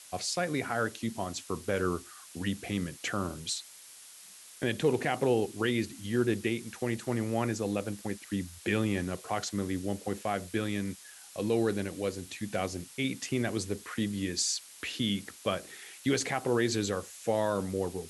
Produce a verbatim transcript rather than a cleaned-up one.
slightly higher coupons for better repayment terms. And the total capital raised year to date in twenty twenty-one is eleven point three billion dollars, approximately one point five billion dollars lower than it was in two thousand eighteen. That was the previous peak, but U S capital raises are far more